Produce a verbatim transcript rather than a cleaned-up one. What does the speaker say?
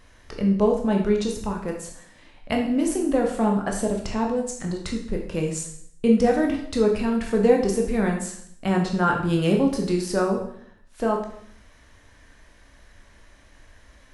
in both my breeches pockets, and missing therefrom a set of tablets and a toothpick case, endeavored to account for their disappearance, and not being able to do so, felt